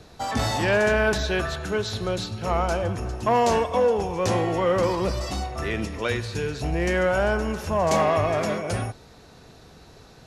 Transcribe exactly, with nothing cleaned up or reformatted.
Yes, it's Christmas time all over the world, in places near and far.